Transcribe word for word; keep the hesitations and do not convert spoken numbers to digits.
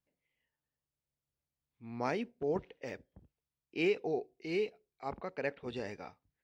माई port app ए ओ ए आपका correct हो जाएगा।